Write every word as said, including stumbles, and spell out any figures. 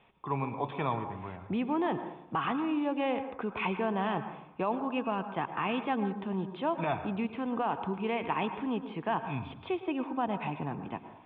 그러면 어떻게 나오게 된 거예요? 미분은 만유 인력을 그 발견한 영국의 과학자 아이작 뉴턴 있죠? 네. 이 뉴턴과 독일의 라이프니츠가 음. 십칠 세기 후반에 발견합니다.